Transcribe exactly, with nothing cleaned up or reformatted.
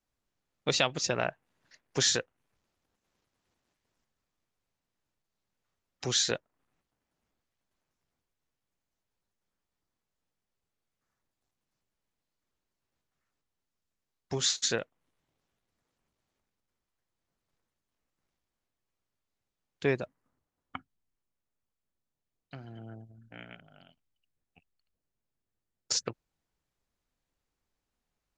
我想不起来。不是，不是，不是，对的。嗯，